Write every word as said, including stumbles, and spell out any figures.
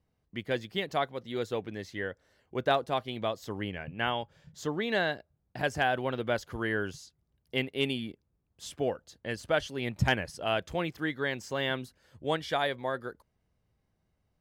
because you can't talk about the U S Open this year without talking about Serena. Now, Serena has had one of the best careers in any sport, especially in tennis. Uh, twenty-three Grand Slams, one shy of Margaret